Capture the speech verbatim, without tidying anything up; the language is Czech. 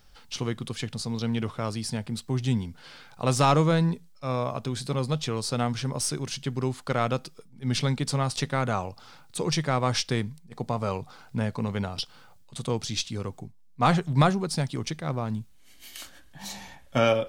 Člověku to všechno samozřejmě dochází s nějakým zpožděním. Ale zároveň, a ty už si to naznačil, se nám všem asi určitě budou vkrádat myšlenky, co nás čeká dál. Co očekáváš ty jako Pavel, ne jako novinář, od toho příštího roku? Máš, máš vůbec nějaké očekávání? Uh,